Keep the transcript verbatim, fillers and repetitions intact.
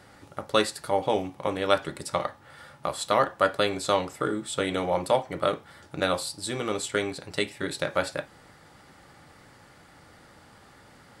A Place to Call Home on the electric guitar. I'll start by playing the song through so you know what I'm talking about, and then I'll zoom in on the strings and take you through it step by step.